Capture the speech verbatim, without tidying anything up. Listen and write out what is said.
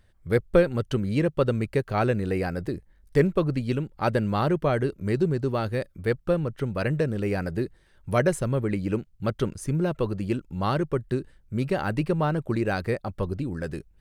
வெப்ப மற்றும் ஈரப்பதம்-மிக்க காலநிலையானது தென்பகுதியிலும், அதன் மாறுபாடு மெதுமெதுவாக வெப்ப மற்றும் வறண்ட நிலையானது வடசமவெளியிலும் மற்றும் சிம்லா பகுதியில் மாறுபட்டு மிக அதிகமான குளிராக அப்பகுதி உள்ளது.